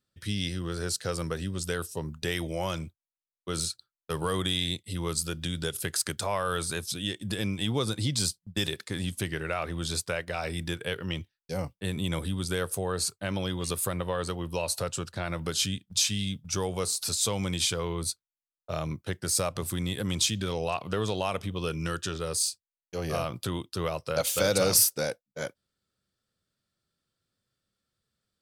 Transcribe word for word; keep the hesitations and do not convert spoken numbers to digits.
P, who was his cousin, but he was there from day one, was the roadie. He was the dude that fixed guitars. If and he wasn't, he just did it because he figured it out. He was just that guy. He did. I mean, yeah. And you know, he was there for us. Emily was a friend of ours that we've lost touch with, kind of, but she she drove us to so many shows. Um, picked us up if we need. I mean, she did a lot. There was a lot of people that nurtured us. Oh yeah, um, through throughout that that fed that us that that.